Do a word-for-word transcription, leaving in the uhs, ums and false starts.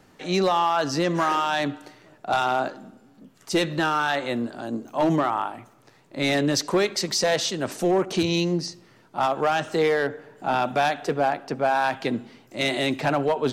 Elah, Zimri, uh, Tibni, and, and Omri. And this quick succession of four kings uh, right there, uh, back to back to back, and, and, and kind of what was